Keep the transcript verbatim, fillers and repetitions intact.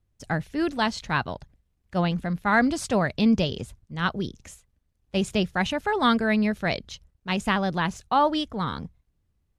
are food less traveled, going from farm to store in days, not weeks. They stay fresher for longer in your fridge. My salad lasts all week long.